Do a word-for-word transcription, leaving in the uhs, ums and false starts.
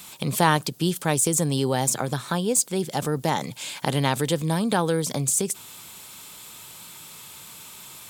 In fact, beef prices in the U S are the highest they've ever been, at an average of nine dollars and six cents.